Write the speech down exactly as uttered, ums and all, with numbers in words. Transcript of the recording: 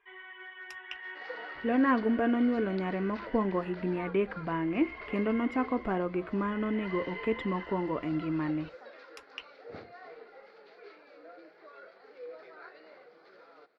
Lona Agumba nonyuolo nyare mokwongo higini adek bang'e, kendo nochako paro gik ma nonego oket mokwongo e ngimane.